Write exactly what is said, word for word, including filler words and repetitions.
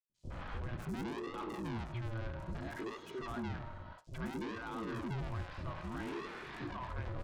Trying to drink it out of more suffering, suffering